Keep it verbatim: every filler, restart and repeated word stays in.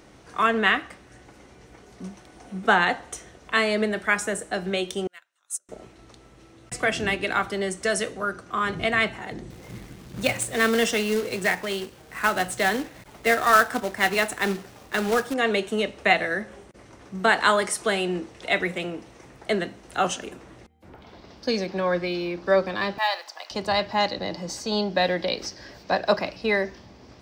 on Mac, but I am in the process of making that possible. Next question I get often is, does it work on an iPad? Yes, and I'm going to show you exactly how that's done. There are a couple caveats. I'm I'm working on making it better, but I'll explain everything in the I'll show you. Please ignore the broken iPad. It's my kid's iPad and it has seen better days. But okay, here